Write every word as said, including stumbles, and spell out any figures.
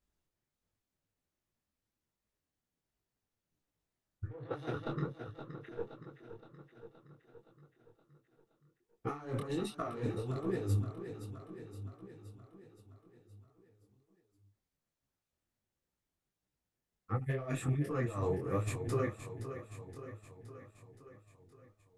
Ah, é, pode deixar, é, mudou mesmo. Mudou mesmo, mudou mesmo, mudou mesmo, mudou mesmo, mudou mesmo. Ah, eu acho muito legal, eu acho muito legal.